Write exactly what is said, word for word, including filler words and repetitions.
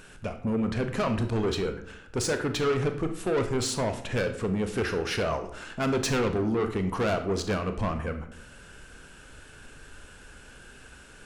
That moment had come to Politian. The secretary had put forth his soft head from the official shell, and the terrible lurking crab was down upon him.